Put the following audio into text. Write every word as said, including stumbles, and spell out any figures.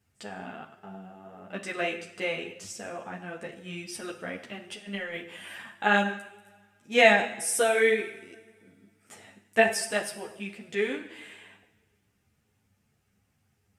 uh, a delayed date. So I know that you celebrate in January. Um, yeah, so that's that's what you can do.